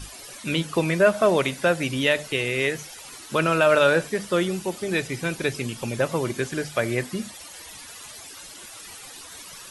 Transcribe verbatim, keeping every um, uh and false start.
Mi comida favorita diría que es, bueno, la verdad es que estoy un poco indeciso entre si mi comida favorita es el espagueti